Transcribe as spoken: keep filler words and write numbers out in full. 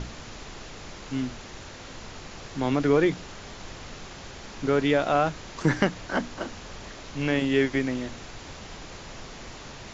मोहम्मद गौरी, गौरिया आ नहीं ये भी नहीं है।